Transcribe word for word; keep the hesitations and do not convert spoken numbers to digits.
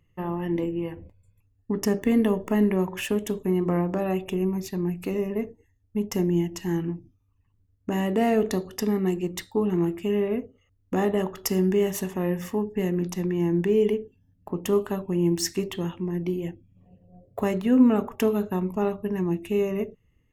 wa ndege hapa. Utapenda upande wa kushoto kwenye barabara ya Kilima cha Makerere mita mia tano. Baadaye utakutana na geti kuu la Makerere baada ya kutembea safari fupi ya mita mia mbili kutoka kwenye msikiti wa Ahmadiyya. Kwa jumla kutoka Kampala kwenda Makerere